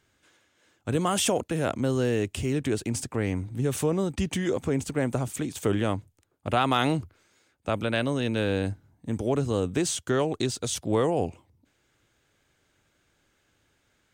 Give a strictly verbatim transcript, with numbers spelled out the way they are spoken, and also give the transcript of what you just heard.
Og det er meget sjovt det her med øh, kæledyrs Instagram. Vi har fundet de dyr på Instagram, der har flest følgere. Og der er mange. Der er blandt andet en, øh, en bruger, der hedder This Girl is a Squirrel.